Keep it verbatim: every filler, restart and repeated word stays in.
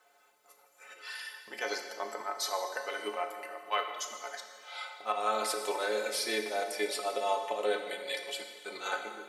Mikä se sitten on tämä sauvakävelyn hyvä tekevä vaikutusmekanismi? Ää, se tulee siitä, että siinä saadaan paremmin niin kuin sitten nämä